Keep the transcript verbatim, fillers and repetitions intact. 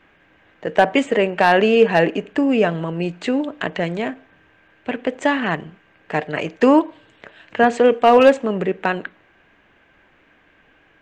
Tetapi seringkali hal itu yang memicu adanya perpecahan. Karena itu, Rasul Paulus memberi